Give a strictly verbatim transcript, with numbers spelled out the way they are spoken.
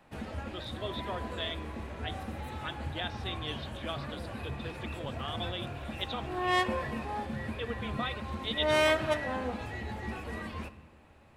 The slow start thing, I, I'm guessing, is just a statistical anomaly. It's a, it would be my, it, it's a,